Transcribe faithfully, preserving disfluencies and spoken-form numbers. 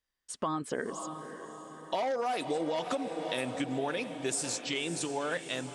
Sponsors. All right, well, welcome and good morning. This is James Orr, and